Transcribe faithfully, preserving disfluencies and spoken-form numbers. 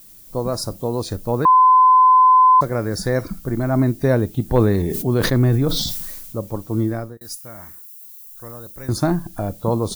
todas, a todos y a todes. Agradecer primeramente al equipo de U D G Medios la oportunidad de esta rueda de prensa, a todos los